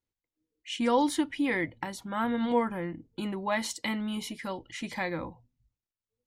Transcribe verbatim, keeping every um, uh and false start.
She also appeared as Mama Morton in the West End musical "Chicago".